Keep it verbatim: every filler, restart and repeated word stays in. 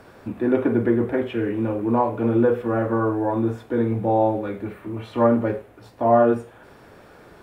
they look at the bigger picture. You know, we're not gonna live forever. We're on this spinning ball, like we're surrounded by stars.